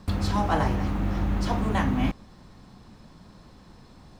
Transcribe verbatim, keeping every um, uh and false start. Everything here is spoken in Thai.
ชอบอะไรล่ะชอบดูหนังไหม